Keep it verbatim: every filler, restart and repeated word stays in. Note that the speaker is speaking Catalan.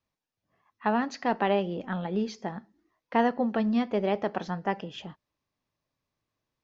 Abans que aparegui en la llista, cada companyia té dret a presentar queixa.